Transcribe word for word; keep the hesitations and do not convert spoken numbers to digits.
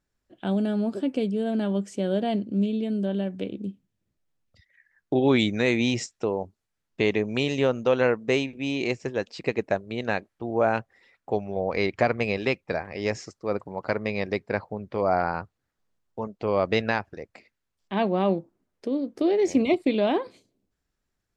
A una monja que ayuda a una boxeadora en Million Dollar Baby. Uy, no he visto, pero en Million Dollar Baby, esta es la chica que también actúa como eh, Carmen Electra. Ella se actúa como Carmen Electra junto a, junto a Ben Affleck. Ah, wow. Tú, tú eres Eh, cinéfilo, ¿ah?